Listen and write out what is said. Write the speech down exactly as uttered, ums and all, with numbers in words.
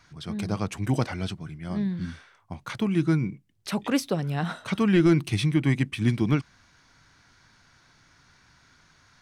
거죠. 음. 게다가 종교가 달라져 버리면 음. 어, 카톨릭은 적그리스도 아니야. 카톨릭은 개신교도에게 빌린 돈을